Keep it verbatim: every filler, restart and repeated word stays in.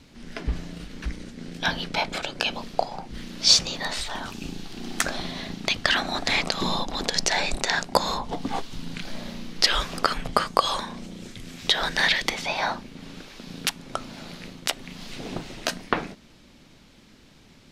랑이 배부르게 먹고 신이 났어요. 네, 그럼 오늘도 모두 잘 자고 좋은 꿈 꾸고 좋은 하루 되세요.